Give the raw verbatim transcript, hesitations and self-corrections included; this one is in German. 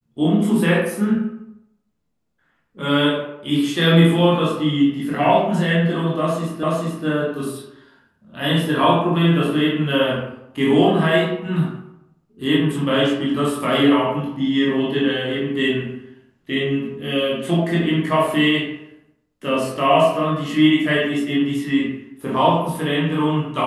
umzusetzen. Äh, ich stelle mir vor, dass die, die Verhaltensänderung, das ist, das ist äh, das, eines der Hauptprobleme, dass wir eben äh, Gewohnheiten, eben zum Beispiel das Feierabendbier oder äh, eben den, den äh, Zucker im Kaffee, dass das dann die Schwierigkeit ist, eben diese Verhaltensveränderung